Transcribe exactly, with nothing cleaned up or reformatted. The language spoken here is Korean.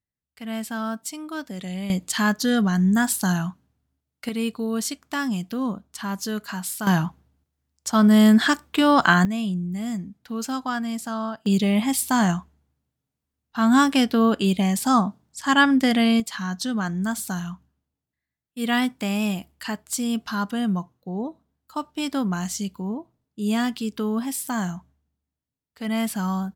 그래서 친구들을 자주 만났어요. 그리고 식당에도 자주 갔어요. 저는 학교 안에 있는 도서관에서 일을 했어요. 방학에도 일해서 사람들을 자주 만났어요. 일할 때 같이 밥을 먹고 커피도 마시고 이야기도 했어요. 그래서